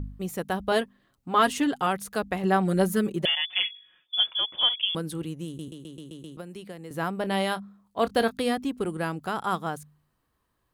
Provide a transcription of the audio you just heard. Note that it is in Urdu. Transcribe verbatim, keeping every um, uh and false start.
عالمی سطح پر مارشل آرٹس کا پہلا منظم ادارہ منظوری دی، بندی کا نظام بنایا اور ترقیاتی پروگرام کا آغاز